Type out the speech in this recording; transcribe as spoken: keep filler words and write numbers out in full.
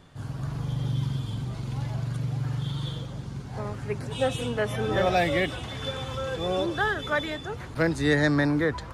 कितना सुंदर सुंदर ये वाला है गेट तो सुंदर करिए तो फ्रेंड्स, ये है मेन गेट।